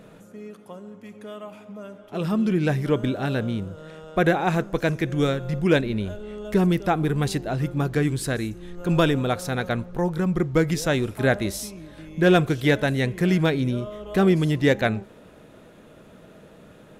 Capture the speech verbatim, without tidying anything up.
Alhamdulillahirabbil alamin. Pada Ahad pekan kedua di bulan ini, kami Takmir Masjid Al-Hikmah Gayung Sari kembali melaksanakan program berbagi sayur gratis. Dalam kegiatan yang kelima ini, kami menyediakan